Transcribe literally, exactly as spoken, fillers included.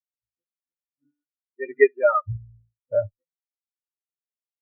Did a good job. Yeah.